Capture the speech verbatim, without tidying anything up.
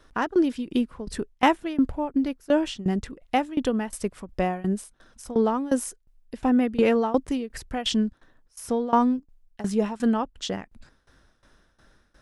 I believe you equal to every important exertion and to every domestic forbearance, so long as, if I may be allowed the expression, so long as you have an object.